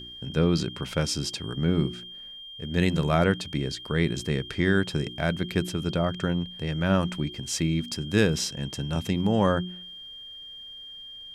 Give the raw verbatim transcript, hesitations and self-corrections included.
and those it professes to remove. Admitting the latter to be as great as they appear to the advocates of the doctrine, they amount, we conceive, to this and to nothing more,